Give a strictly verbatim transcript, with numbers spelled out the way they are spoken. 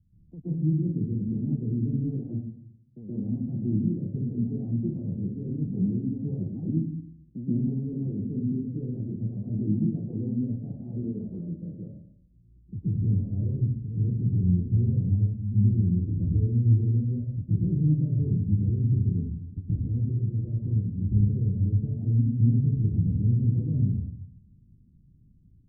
Es posible que tenemos origen liberal, podamos acudir a este frente amplio para ofrecerle, como he dicho, al país un gobierno de centro-izquierda que sea capaz de unir a Colombia y sacarlo de la polarización. Este embajador, creo que con motivo además de lo que pasó en Bolivia, pues puede ser un caso diferente, pero pues tenemos que pensar con el presidente de la derecha, hay muchas preocupaciones en Colombia.